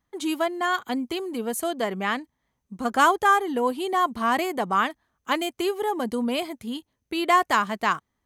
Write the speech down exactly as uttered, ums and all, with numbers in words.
જીવનના અંતિમ દિવસો દરમિયાન ભગાવતાર લોહીના ભારે દબાણ અને તીવ્ર મધુમેહથી પીડાતા હતા.